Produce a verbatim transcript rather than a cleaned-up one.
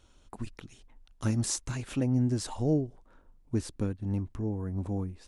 Quickly, I am stifling in this hole, whispered an imploring voice.